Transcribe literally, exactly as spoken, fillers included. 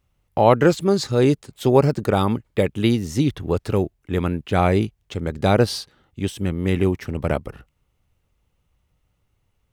آرڈرَس منٛز ہٲیِتھ ژور ہتھَ گرٛام ٹٮ۪ٹلی زیٖٹھ ؤتھرو لٮ۪من چاے چھ مٮ۪قدار یُس مےٚ مِلٮ۪و چھنہٕ برابر۔